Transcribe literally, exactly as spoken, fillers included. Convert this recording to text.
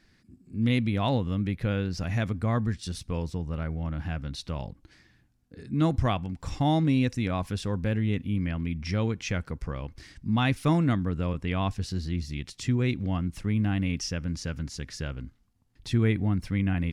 maybe all of them, because I have a garbage disposal that I want to have installed. No problem. Call me at the office, or better yet, email me, joe at Checkapro. My phone number, though, at the office is easy. It's two eight one, three nine eight, seven seven six seven. two eight one, three nine eight,